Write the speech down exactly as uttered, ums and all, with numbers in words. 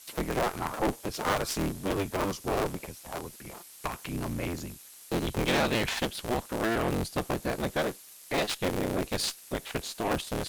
figured out, and I hope this Odyssey really goes well, because that would be fucking amazing. And you can get out there, ships walk around and stuff like that, like that. Ash gave me like a, like for stars to